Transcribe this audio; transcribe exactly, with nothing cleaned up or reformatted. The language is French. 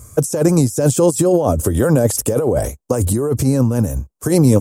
Setting essentials you'll want for your next getaway, like European linen, premium